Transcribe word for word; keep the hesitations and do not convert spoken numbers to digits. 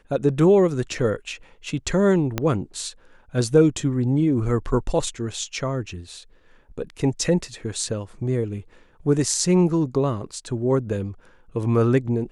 At the door of the church she turned once, as though to renew her preposterous charges, but contented herself merely with a single glance toward them of malignant